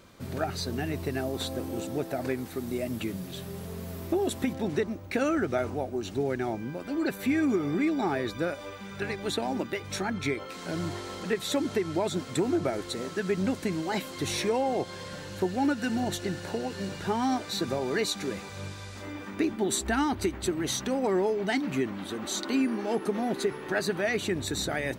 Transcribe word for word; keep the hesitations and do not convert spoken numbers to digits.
brass and anything else that was worth having from the engines. Most people didn't care about what was going on, but there were a few who realised that, that it was all a bit tragic, and that if something wasn't done about it, there'd be nothing left to show for one of the most important parts of our history. People started to restore old engines, and Steam Locomotive Preservation Society